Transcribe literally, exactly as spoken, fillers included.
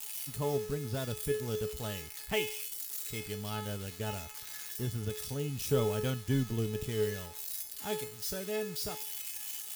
Cole brings out a fiddler to play. Hey, keep your mind out of the gutter. This is a clean show. I don't do blue material. Okay, so then, so